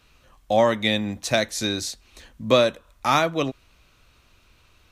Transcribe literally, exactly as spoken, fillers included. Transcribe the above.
Oregon, Texas, but I would